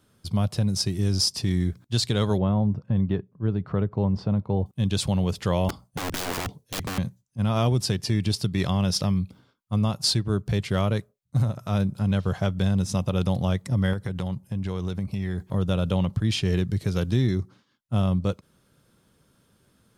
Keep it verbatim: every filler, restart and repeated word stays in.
My tendency is to just get overwhelmed and get really critical and cynical and just want to withdraw and be ignorant. And I would say too, just to be honest, I'm, I'm not super patriotic. I, I never have been. It's not that I don't like America, don't enjoy living here, or that I don't appreciate it, because I do. Um, but